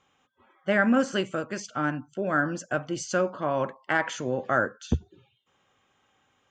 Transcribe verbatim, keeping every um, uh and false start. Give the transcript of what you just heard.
They are mostly focused on forms of the so-called actual art.